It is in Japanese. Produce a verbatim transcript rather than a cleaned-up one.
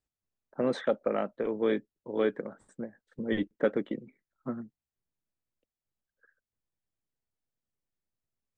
楽しかったなって覚え、覚えてますね。その行った時に。はい。